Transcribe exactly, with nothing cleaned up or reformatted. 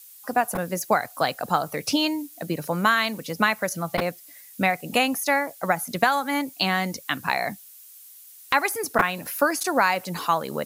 about some of his work, like Apollo thirteen, A Beautiful Mind, which is my personal fave, American Gangster, Arrested Development, and Empire. Ever since Brian first arrived in Hollywood